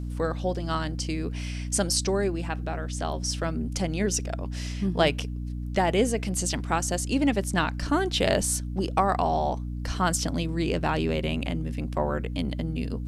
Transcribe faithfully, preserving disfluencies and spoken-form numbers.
if we're holding on to some story we have about ourselves from ten years ago. Mm-hmm. Like, that is a consistent process. Even if it's not conscious, we are all constantly reevaluating and moving forward in a new